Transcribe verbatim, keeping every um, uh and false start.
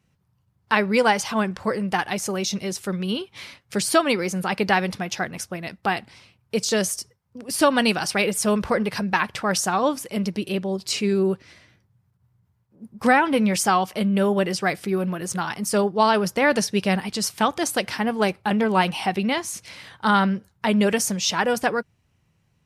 I realized how important that isolation is for me for so many reasons. I could dive into my chart and explain it, but it's just so many of us, right? It's so important to come back to ourselves and to be able to ground in yourself and know what is right for you and what is not. And so while I was there this weekend, I just felt this like kind of like underlying heaviness. Um, I noticed some shadows that were